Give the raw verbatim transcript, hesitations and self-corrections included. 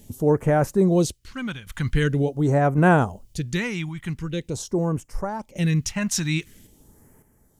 Forecasting was primitive compared to what we have now. Today, we can predict a storm's track and intensity